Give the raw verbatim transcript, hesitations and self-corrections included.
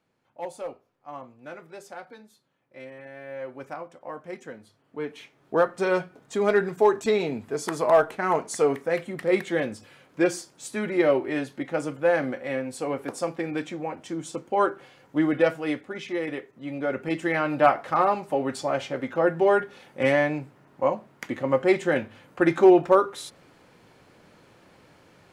Also, um, none of this happens uh, without our patrons, which we're up to two hundred fourteen. This is our count, so thank you, patrons. This studio is because of them, and so if it's something that you want to support, we would definitely appreciate it. You can go to patreon.com forward slash heavy cardboard and, well, become a patron. Pretty cool perks.